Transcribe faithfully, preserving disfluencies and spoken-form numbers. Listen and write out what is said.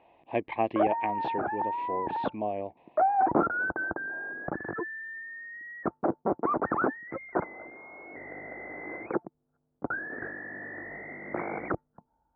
Hypatia answered with a forced smile.